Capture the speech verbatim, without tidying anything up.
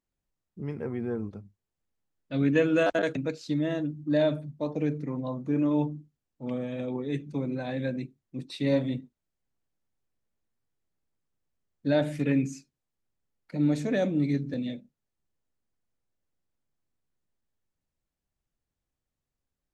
مين ابيدال ده؟ أبيدال ده كان باك شمال، لعب في فترة رونالدينو و... وإيتو واللعيبة دي وتشافي. لاعب فرنسي، كان مشهور يا ابني جدا يا ابني.